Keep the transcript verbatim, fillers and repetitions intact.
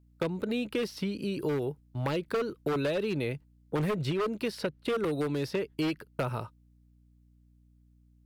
Company के CEO Michael ओ'लेरी ने उन्हें जीवन के सच्चे लोगों में से एक कहा।